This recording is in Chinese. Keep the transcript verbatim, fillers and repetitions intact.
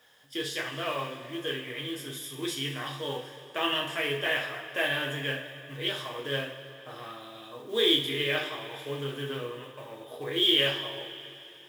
就想到鱼的原因是熟悉，然后当然它也带带来了这个美好的啊、呃、味觉也好，或者这种、呃、回忆也好，